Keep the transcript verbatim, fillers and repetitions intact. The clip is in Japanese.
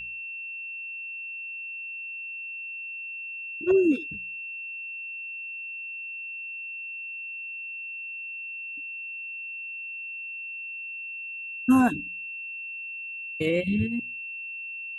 うん。はい。ええ。